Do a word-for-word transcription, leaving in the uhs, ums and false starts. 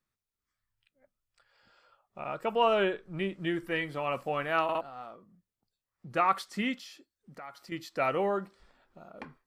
Uh, a couple other neat new things I want to point out. Uh, Docs Teach, docs teach dot org. Uh,